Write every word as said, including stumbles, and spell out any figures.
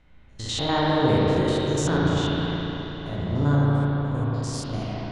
Shadow enters the sunshine, and love will despair.